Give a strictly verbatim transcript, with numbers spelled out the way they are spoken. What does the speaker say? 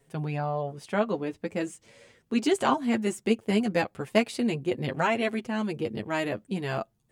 and we all struggle with, because we just all have this big thing about perfection and getting it right every time and getting it right up, you know,